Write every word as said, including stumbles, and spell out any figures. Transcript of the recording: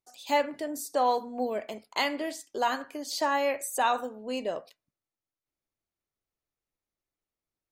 Hemptonstall Moor and Enders, Lancashire, south of Widdop.